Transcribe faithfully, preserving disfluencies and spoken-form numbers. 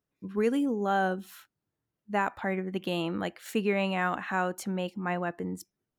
really love that part of the game, like figuring out how to make my weapons